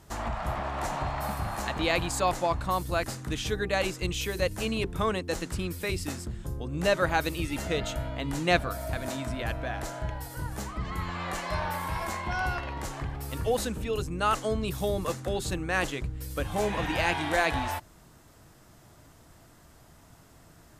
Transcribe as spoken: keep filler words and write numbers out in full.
At the Aggie Softball Complex, the Sugar Daddies ensure that any opponent that the team faces will never have an easy pitch and never have an easy at-bat. And Olson Field is not only home of Olson Magic, but home of the Aggie Raggies,